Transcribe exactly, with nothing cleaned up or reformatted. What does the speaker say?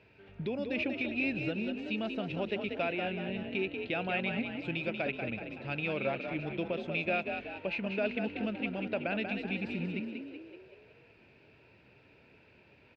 दोनों देशों के लिए जमीन सीमा समझौते के कार्यान्वयन के क्या मायने हैं, सुनिएगा कार्यक्रम में। स्थानीय और राष्ट्रीय मुद्दों पर सुनिएगा पश्चिम बंगाल की मुख्यमंत्री ममता बनर्जी से बीबीसी हिंदी